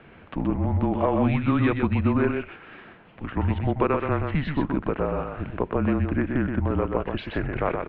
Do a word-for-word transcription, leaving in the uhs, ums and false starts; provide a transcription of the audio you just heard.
todo el mundo ha oído y ha podido ver, pues lo mismo para Francisco que para el Papa León trece, el tema de la paz es central.